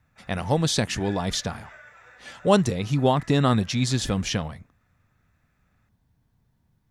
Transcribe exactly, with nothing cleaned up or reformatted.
and a homosexual lifestyle. One day, he walked in on a Jesus film showing.